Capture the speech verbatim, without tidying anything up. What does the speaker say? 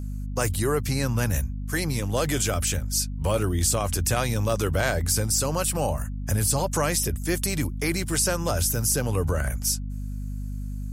Like European linen, premium luggage options, buttery soft Italian leather bags, and so much more. And it's all priced at fifty to eighty percent less than similar brands.